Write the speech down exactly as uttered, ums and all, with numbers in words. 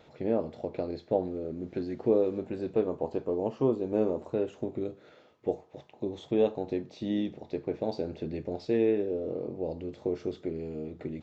Pour primaire, trois quarts des sports me, me plaisaient quoi, me plaisaient pas, ils m'apportaient pas grand-chose. Et même après, je trouve que pour, pour te construire quand t'es petit, pour tes préférences, et même te dépenser, euh, voir d'autres choses que, que les